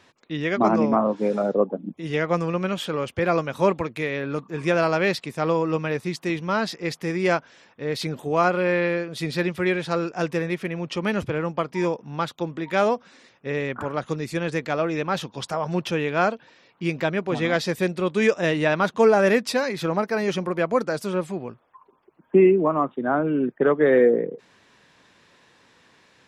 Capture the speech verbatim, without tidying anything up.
Y llega más cuando, animado que la derrota. Y llega cuando uno menos se lo espera, a lo mejor, porque el, el día del Alavés quizá lo, lo merecisteis más. Este día, eh, sin jugar, eh, sin ser inferiores al, al Tenerife ni mucho menos, pero era un partido más complicado eh, por las condiciones de calor y demás, os costaba mucho llegar. Y en cambio, pues Ajá. llega ese centro tuyo, eh, y además con la derecha, y se lo marcan ellos en propia puerta. Esto es el fútbol. Sí, bueno, al final creo que